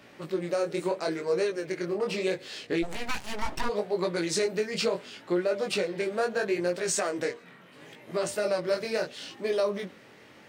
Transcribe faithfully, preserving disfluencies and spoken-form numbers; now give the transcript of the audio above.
didattico alle moderne tecnologie e infine come risente di ciò con la docente Maddalena Tressante. Basta la platea nell'auditorio